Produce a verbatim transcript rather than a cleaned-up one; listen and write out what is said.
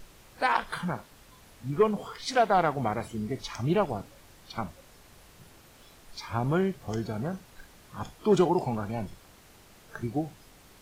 딱 하나. 이건 확실하다라고 말할 수 있는 게 잠이라고 하죠. 잠. 잠을 덜 자면 압도적으로 건강에 안 좋다. 그리고